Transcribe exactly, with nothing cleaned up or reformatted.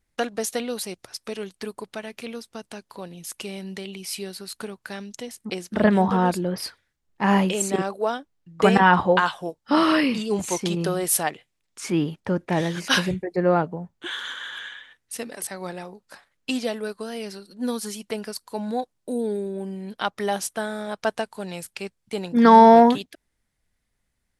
Tal vez te lo sepas, pero el truco para que los patacones queden deliciosos, crocantes, es bañándolos Remojarlos. Ay, en sí, agua con de ajo. ajo Ay, y un poquito sí, de sal. sí, total, así es que siempre yo lo hago. Se me hace agua la boca. Y ya luego de eso, no sé si tengas como un aplasta patacones que tienen como un No, huequito.